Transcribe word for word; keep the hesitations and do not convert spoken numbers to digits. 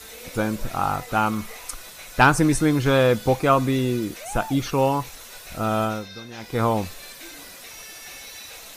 cent a tam, tam si myslím, že pokiaľ by sa išlo uh, do nejakého